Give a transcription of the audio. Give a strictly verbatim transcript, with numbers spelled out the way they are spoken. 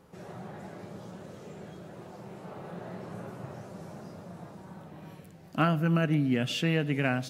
Ave Maria, cheia de graça,